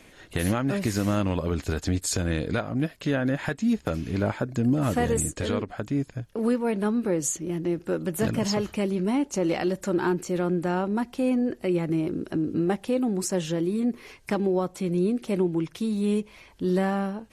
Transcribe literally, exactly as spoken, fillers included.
يعني ما عم نحكي زمان ولا قبل ثلاثمية سنة، لا عم نحكي يعني حديثا إلى حد ما، يعني تجارب حديثة. we were numbers. يعني بتذكر هالكلمات اللي قالتهم أنتي روندا ما كان يعني ما كانوا مسجلين كمواطنين، كانوا ملكية ل